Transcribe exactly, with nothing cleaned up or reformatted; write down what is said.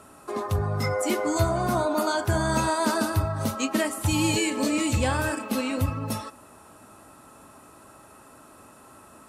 Тепло, молока и красивую, яркую.